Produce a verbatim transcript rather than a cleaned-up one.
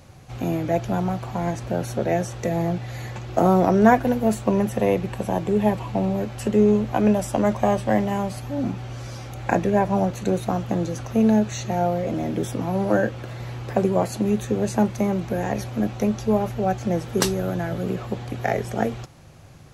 and vacuum out my car and stuff, so that's done. Um, I'm not gonna go swimming today because I do have homework to do. I'm in a summer class right now, so I do have homework to do, so I'm gonna just clean up, shower, and then do some homework. Probably watch some YouTube or something, but I just want to thank you all for watching this video, and I really hope you guys like